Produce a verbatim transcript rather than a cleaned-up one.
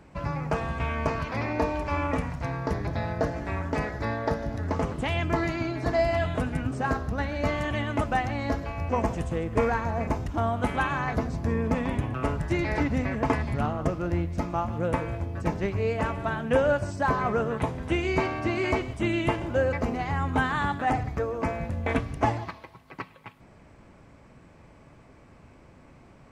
Tambourines and elephants are playing in the band. Won't you take a ride on the flying spoon? Do-do-do. Probably tomorrow. Today I'll find no sorrow. Do-do-do. Looking out my back door.